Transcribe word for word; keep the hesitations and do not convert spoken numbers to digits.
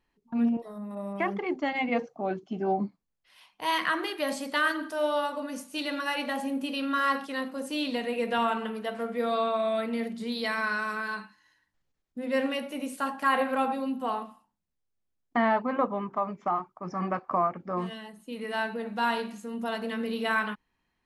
Mm, che Non- altri generi ascolti tu? Eh, a me piace tanto come stile magari da sentire in macchina, così il reggaeton mi dà proprio energia, mi permette di staccare proprio un po'. Eh, quello pompa un sacco, sono d'accordo. Eh, sì, ti dà quel vibes un po' latinoamericano.